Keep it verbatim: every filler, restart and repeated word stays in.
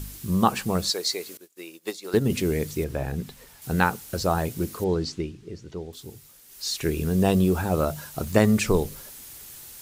much more associated with the visual imagery of the event, and that, as I recall, is the is the dorsal stream. And then you have a, a ventral